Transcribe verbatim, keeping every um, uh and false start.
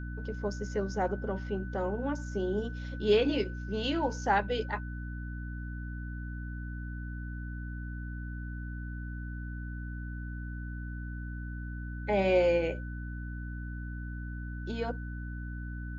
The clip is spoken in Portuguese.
que fosse ser usado para um fim tão assim. E ele viu, sabe... A... É... E eu